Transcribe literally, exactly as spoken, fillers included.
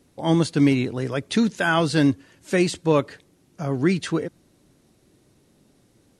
almost immediately, like two thousand Facebook uh, retweets.